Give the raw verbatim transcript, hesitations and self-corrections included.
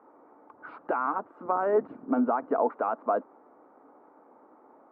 Staatswald, man sagt ja auch Staatswald